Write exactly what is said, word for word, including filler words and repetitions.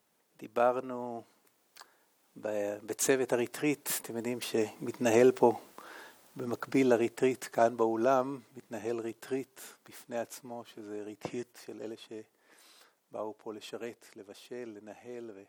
דיברנו בצוות הריטריט, אתם יודעים שמתנהל פה במקביל לריטריט כאן באולם, מתנהל ריטריט בפני עצמו, שזה ריטריט של אלה שבאו פה לשרת, לבשל, לנהל,